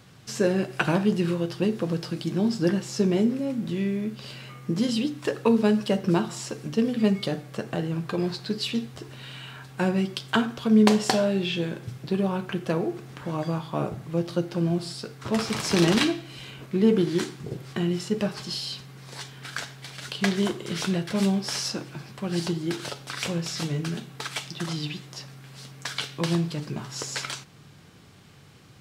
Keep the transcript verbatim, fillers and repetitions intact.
Ravi de vous retrouver pour votre guidance de la semaine du dix-huit au vingt-quatre mars deux mille vingt-quatre. Allez, on commence tout de suite avec un premier message de l'oracle Tao pour avoir votre tendance pour cette semaine, les béliers. Allez, c'est parti. Quelle est la tendance pour les béliers pour la semaine du dix-huit au vingt-quatre mars?